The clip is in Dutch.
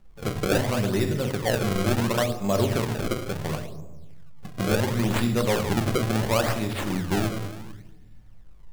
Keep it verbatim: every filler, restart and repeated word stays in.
Het bereik van je leven, dat is altijd een levensbelang, maar ook een groepsbelang. Wij zien dat als groepsbelang is sowieso